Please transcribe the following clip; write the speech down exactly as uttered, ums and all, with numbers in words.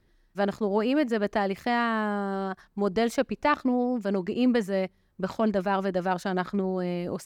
ואנחנו רואים את זה בתהליכי המודל שפיתחנו, ונוגעים בזה בכל דבר ודבר שאנחנו עושים.